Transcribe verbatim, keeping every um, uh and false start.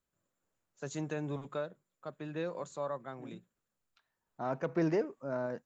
सचिन तेंदुलकर, कपिल देव और सौरव गांगुली। हम्म, आ, कपिल देव। आ,